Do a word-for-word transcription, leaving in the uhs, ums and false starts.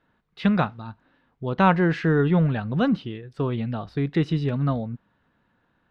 听感吧。我大致是用两个问题作为引导，所以这期节目呢，我们